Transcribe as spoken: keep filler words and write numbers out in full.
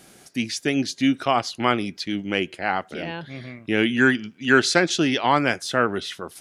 these things do cost money to make happen. Yeah. Mm-hmm. You know, you're you're essentially on that service for